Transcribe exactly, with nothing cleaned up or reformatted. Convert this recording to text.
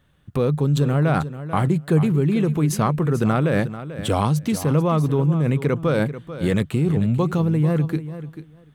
இப்ப கொஞ்ச நாளா அடிக்கடி வெளியில போய் சாப்பிடுறதுனால ஜாஸ்தி செலவாகுதோன்னு நினைக்கிறப்ப எனக்கே ரொம்ப கவலையா இருக்கு.